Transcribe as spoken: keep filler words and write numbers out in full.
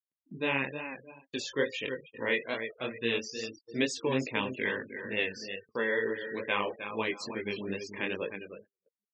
that description, right, of this mystical encounter, this prayers without white supervision, this kind of like